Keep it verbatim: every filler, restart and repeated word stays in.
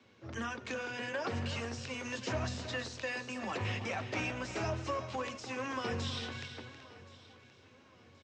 Not good enough, can't seem to trust just anyone. Yeah, I beat myself up way too much.